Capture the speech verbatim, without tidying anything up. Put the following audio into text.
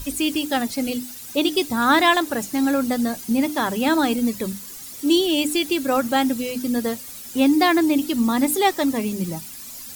I C T കണക്ഷനിൽ എനിക്ക് ധാരാളം പ്രശ്നങ്ങളുണ്ടെന്ന് നിനക്കറിയാമായിരുന്നിട്ടും നീ എ സി ടി ബ്രോഡ്ബാൻഡ് ഉപയോഗിക്കുന്നത് എന്താണെന്ന് എനിക്ക് മനസ്സിലാക്കാൻ കഴിയുന്നില്ല.